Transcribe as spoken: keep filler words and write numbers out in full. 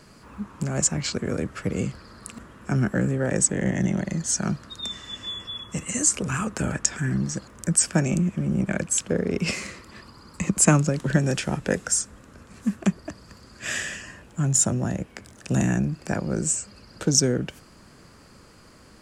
No, it's actually really pretty. I'm an early riser anyway, so it is loud though at times. It's funny. I mean, you know, it's very, it sounds like we're in the tropics on some like land that was preserved